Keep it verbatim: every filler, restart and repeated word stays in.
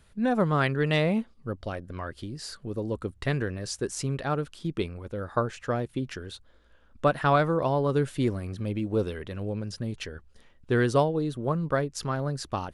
"Never mind, Renee," replied the Marquise, with a look of tenderness that seemed out of keeping with her harsh, dry features. "But however all other feelings may be withered in a woman's nature, there is always one bright, smiling spot